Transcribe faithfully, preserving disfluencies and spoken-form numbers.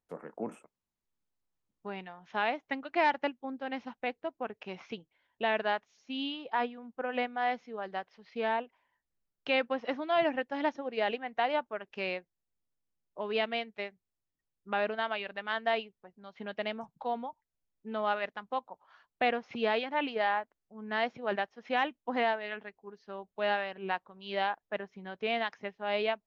estos recursos. Bueno, sabes, tengo que darte el punto en ese aspecto porque sí, la verdad sí hay un problema de desigualdad social que pues es uno de los retos de la seguridad alimentaria porque obviamente va a haber una mayor demanda y pues no, si no tenemos cómo, no va a haber tampoco. Pero si hay en realidad una desigualdad social, puede haber el recurso, puede haber la comida, pero si no tienen acceso a ella,